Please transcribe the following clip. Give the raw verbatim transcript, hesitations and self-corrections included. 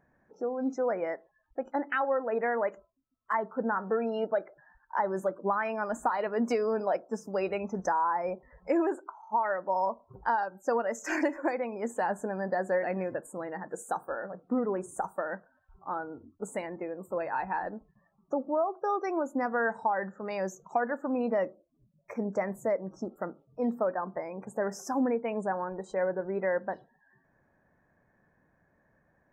you'll enjoy it. Like, an hour later, like, I could not breathe, like, I was, like, lying on the side of a dune, like, just waiting to die. It was horrible. Um, so when I started writing The Assassin in the Desert, I knew that Celaena had to suffer, like, brutally suffer on the sand dunes the way I had. The world building was never hard for me. It was harder for me to condense it and keep from info dumping, because there were so many things I wanted to share with the reader, but